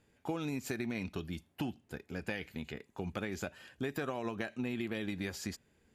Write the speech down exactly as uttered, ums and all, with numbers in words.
con l'inserimento di tutte le tecniche, compresa l'eterologa, nei livelli di assistenza